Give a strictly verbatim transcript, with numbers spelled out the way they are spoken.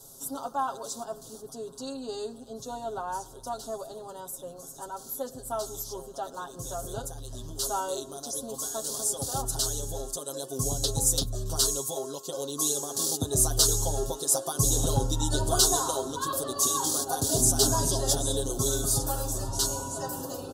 It's not about watching what other people do. Do you enjoy your life? I don't care what anyone else thinks. And I've said since I was in school, if you don't like me, don't look. So you just need to focus on yourself. Time I evolved, told them level one, nigga safe. Prime in the vault, lock it, only me and my people gonna cycle the cold. Pockets, I find me alone. Did he get right in the low? Looking for the king, you might find me inside. Channel in the waves.